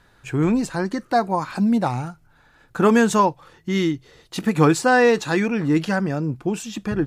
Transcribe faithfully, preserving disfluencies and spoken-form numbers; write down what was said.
조용히 살겠다고 합니다. 그러면서 이 집회 결사의 자유를 얘기하면 보수 집회를